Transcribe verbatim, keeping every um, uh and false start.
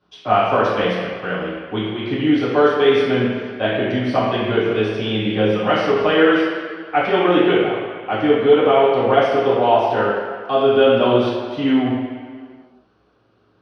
Uh, first baseman, really. We, we could use a first baseman that could do something good for this team because the rest of the players, I feel really good about. I feel good about the rest of the roster other than those few